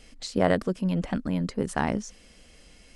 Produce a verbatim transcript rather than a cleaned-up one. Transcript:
she added, looking intently into his eyes.